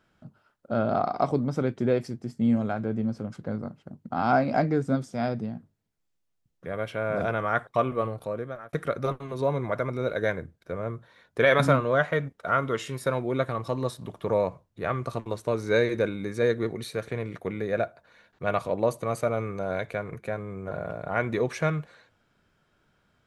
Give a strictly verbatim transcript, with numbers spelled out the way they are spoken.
آه، اخد مثلا ابتدائي في ست سنين ولا اعدادي مثلا في كذا، فاهم؟ انجز نفسي عادي يعني. يا باشا لا. انا معاك قلبا وقالبا. على فكره ده النظام المعتمد لدى الاجانب، تمام. تلاقي مثلا مم. واحد عنده عشرين سنه وبيقول لك انا مخلص الدكتوراه. يا عم انت خلصتها ازاي؟ ده اللي زيك بيبقوا لسه داخلين الكليه. لا، ما انا خلصت مثلا، آه، كان كان آه، عندي اوبشن